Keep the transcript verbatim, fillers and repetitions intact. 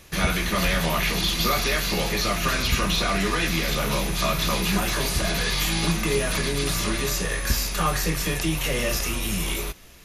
How to become air marshals. But not their fault. It's our friends from Saudi Arabia, as I well uh, told you. Michael Savage, weekday afternoons three to six. Talk six fifty K S T E.